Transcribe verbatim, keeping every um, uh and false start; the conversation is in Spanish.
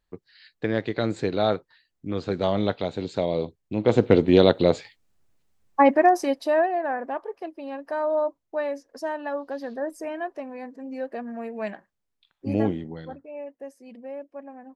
tenía que cancelar, nos daban la clase el sábado. Nunca se perdía la clase. Ay, pero sí es chévere, la verdad, porque al fin y al cabo, pues, o sea, la educación de escena tengo yo entendido que es muy buena. Y también Muy buena. porque te sirve por lo menos